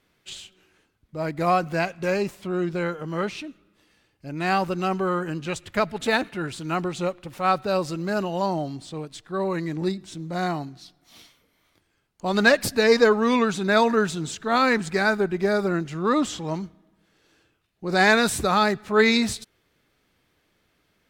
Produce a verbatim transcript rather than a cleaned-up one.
by God that day through their immersion. And now the number, in just a couple chapters, the number's up to five thousand men alone, so it's growing in leaps and bounds. On the next day, their rulers and elders and scribes gathered together in Jerusalem with Annas the high priest,